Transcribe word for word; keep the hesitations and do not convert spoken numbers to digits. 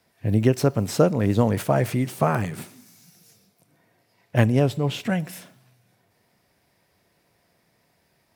And he gets up and suddenly he's only five feet five. And he has no strength.